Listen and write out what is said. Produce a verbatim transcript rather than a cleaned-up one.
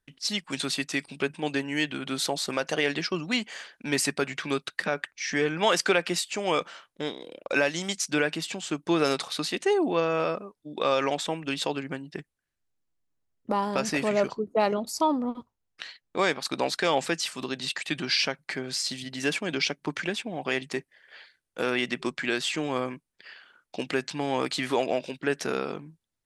politique ou une société complètement dénuée de de sens matériel des choses, oui, mais c'est pas du tout notre cas actuellement. Est-ce que la question, heu, on la limite de la question se pose à notre société ou à ou à l'ensemble de l'histoire de l'humanité? Bah, il Passé et faut la futur. poser à l'ensemble, hein. Ouais, parce que dans ce cas, en fait, il faudrait discuter de chaque, heu, civilisation et de chaque population, en réalité. Heu, il y a des populations, heu, complètement, heu, qui vivent en en complète, heu